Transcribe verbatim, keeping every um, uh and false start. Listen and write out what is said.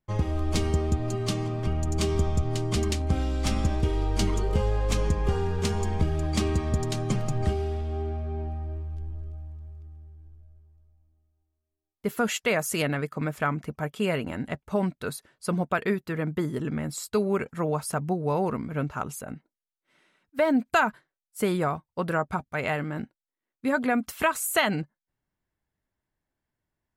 Det första jag ser när vi kommer fram till parkeringen är Pontus som hoppar ut ur en bil med en stor rosa boaorm runt halsen. Vänta, säger jag och drar pappa i ärmen. Vi har glömt frassen!